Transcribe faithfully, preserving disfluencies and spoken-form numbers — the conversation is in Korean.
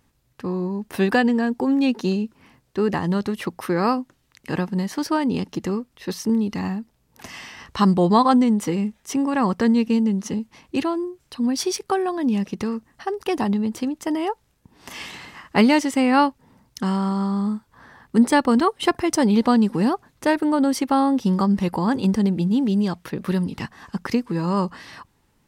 또 불가능한 꿈 얘기 또 나눠도 좋고요. 여러분의 소소한 이야기도 좋습니다. 밥 뭐 먹었는지, 친구랑 어떤 얘기 했는지 이런 정말 시시껄렁한 이야기도 함께 나누면 재밌잖아요. 알려주세요. 어, 문자번호 샵 팔공공일 번이고요. 짧은 건 오십 원, 긴 건 백 원, 인터넷 미니, 미니 어플 무료입니다. 아, 그리고요.